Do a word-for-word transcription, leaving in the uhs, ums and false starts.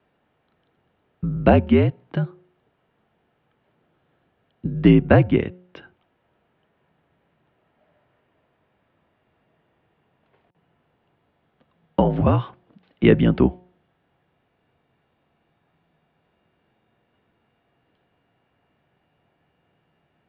baguette, des baguettes. Au revoir et à bientôt.